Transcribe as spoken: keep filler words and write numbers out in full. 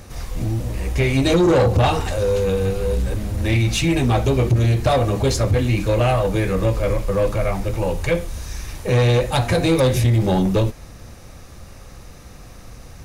che in Europa eh, nei cinema dove proiettavano questa pellicola, ovvero Rock, Rock Around the Clock, eh, accadeva il finimondo.